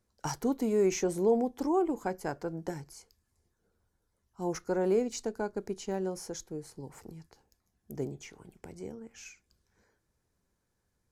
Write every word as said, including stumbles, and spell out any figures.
А тут ее еще злому троллю хотят отдать. А уж королевич-то как опечалился, что и слов нет. Да ничего не поделаешь.